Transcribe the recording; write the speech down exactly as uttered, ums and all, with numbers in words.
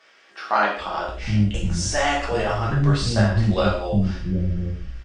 tripod exactly one hundred percent level.